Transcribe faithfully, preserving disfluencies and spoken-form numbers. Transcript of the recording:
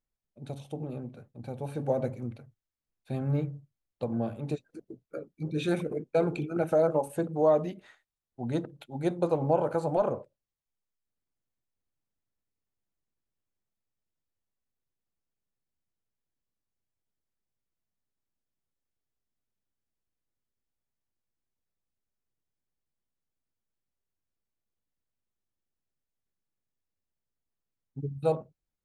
انت هتخطبني امتى؟ انت هتوفي بوعدك امتى؟ فاهمني؟ طب ما انت انت شايف قدامك ان انا فعلا وفيت بوعدي، وجيت وجيت بدل مره كذا مره. بالظبط.